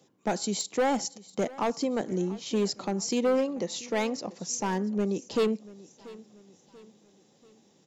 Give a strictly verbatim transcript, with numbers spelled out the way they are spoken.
But she stressed that ultimately she is considering the strengths of her son when it came